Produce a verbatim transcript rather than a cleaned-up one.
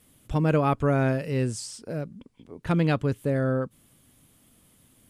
Palmetto Opera is uh, coming up with their